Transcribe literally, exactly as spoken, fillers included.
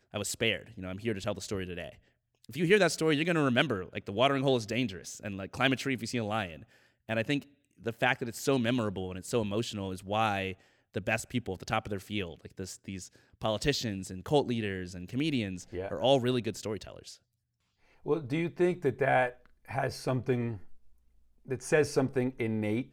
I was spared. You know, I'm here to tell the story today. If you hear that story, you're going to remember, like, the watering hole is dangerous, and, like, climb a tree if you see a lion. And I think the fact that it's so memorable and it's so emotional is why the best people at the top of their field, like this, these politicians and cult leaders and comedians, yeah. are all really good storytellers. Well, do you think that that has something that says something innate